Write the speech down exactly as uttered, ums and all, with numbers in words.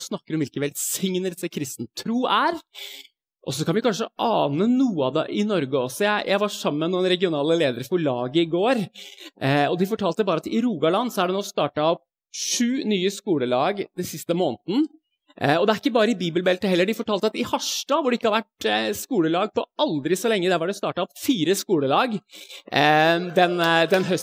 snakker om hvilken velsignelse kristen tro er. Og så kan vi kanskje ane noe av det i Norge også. Jeg, jeg var sammen med noen regionale ledere for laget i går, eh, og de fortalte bare at i Rogaland så er det nå startet opp sju nye skolelag den siste måneden. Eh, og det er ikke bare i Bibelbeltet heller. De fortalte at i Harstad, hvor det ikke har vært eh, skolelag på aldri så lenge, der var det startet opp fire skolelag eh, den, den,